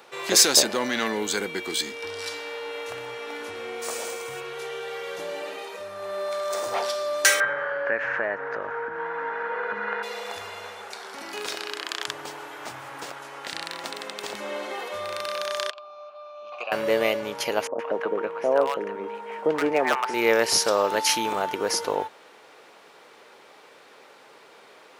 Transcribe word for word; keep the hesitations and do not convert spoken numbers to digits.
Chissà se Domino lo userebbe così. Perfetto. Grande Manny ce l'ha fatta pure questa volta, quindi continuiamo a salire verso la cima di questo